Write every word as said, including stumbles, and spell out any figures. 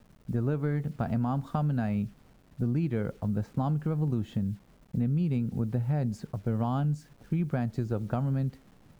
delivered by Imam Khamenei, the leader of the Islamic Revolution, in a meeting with the heads of Iran's three branches of government